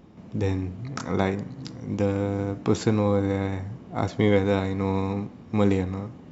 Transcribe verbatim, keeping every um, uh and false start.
then like the person will ask me whether I know Malay or not